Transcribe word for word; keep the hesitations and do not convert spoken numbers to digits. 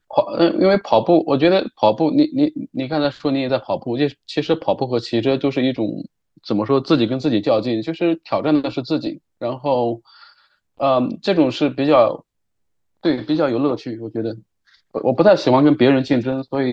跑，嗯，因为跑步，我觉得跑步，你你你刚才说你也在跑步，就其实跑步和骑车就是一种怎么说，自己跟自己较劲，就是挑战的是自己，然后，嗯，这种是比较，对，比较有乐趣，我觉得，我我不太喜欢跟别人竞争，